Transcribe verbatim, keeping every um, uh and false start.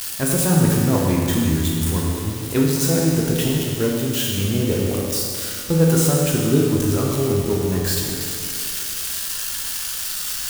As the family could not wait two years before moving, it was decided that the change of residence should be made at once, but that the son should live with his uncle and both next year.